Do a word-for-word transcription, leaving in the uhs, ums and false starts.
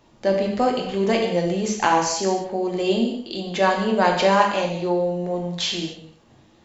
The people included in the list are Seow Poh Leng, Indranee Rajah and Yong Mun Chee.